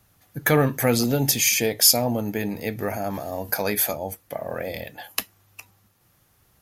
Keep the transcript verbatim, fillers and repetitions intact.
The current president is Sheikh Salman bin Ibrahim Al Khalifa of Bahrain.